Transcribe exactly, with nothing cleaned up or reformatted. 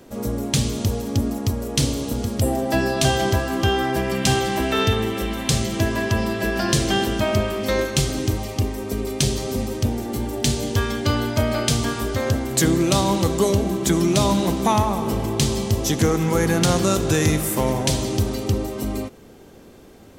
Too long ago, too long apart, she couldn't wait another day for